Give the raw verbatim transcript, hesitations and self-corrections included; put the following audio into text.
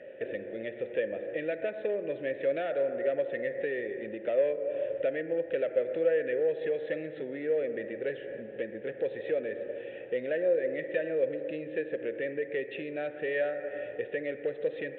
en estos temas. En la caso nos mencionaron, digamos, en este indicador, también vemos que la apertura de negocios se han subido en veintitrés, veintitrés posiciones. En, el año, en este año dos mil quince se pretende que China sea, esté en el puesto ciento